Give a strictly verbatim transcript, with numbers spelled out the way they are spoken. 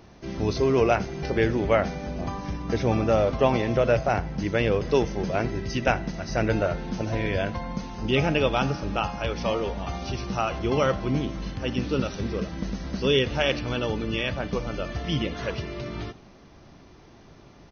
骨酥肉烂，特别入味儿啊。这是我们的庄园招待饭，里边有豆腐、丸子、鸡蛋啊，象征的团团圆圆。你别看这个丸子很大，还有烧肉啊，其实它油而不腻，它已经炖了很久了，所以它也成为了我们年夜饭桌上的必点菜品。